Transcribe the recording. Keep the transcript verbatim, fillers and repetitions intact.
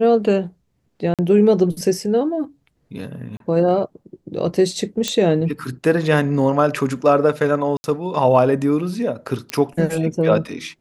Herhalde yani duymadım sesini ama Yani bayağı ateş çıkmış bir yani. de kırk derece, hani normal çocuklarda falan olsa bu havale diyoruz ya, kırk çok yüksek Evet, bir evet. ateş.